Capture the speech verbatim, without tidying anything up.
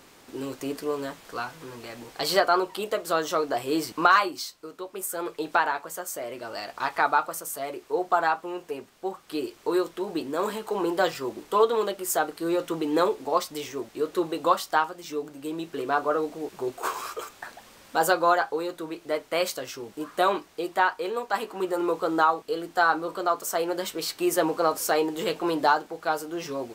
no título, né? Claro, ninguém é bom. A gente já tá no quinto episódio do Jogo da Rage, mas eu tô pensando em parar com essa série, galera. Acabar com essa série ou parar por um tempo, porque o YouTube não recomenda jogo. Todo mundo aqui sabe que o YouTube não gosta de jogo. O YouTube gostava de jogo, de gameplay, mas agora o Goku... Mas agora o YouTube detesta jogo. Então, ele, tá, ele não tá recomendando meu canal. Ele tá, meu canal tá saindo das pesquisas, meu canal tá saindo dos recomendados por causa do jogo.